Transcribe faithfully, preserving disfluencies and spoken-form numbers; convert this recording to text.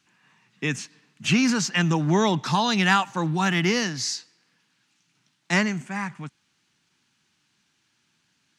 It's Jesus and the world calling it out for what it is. And in fact, what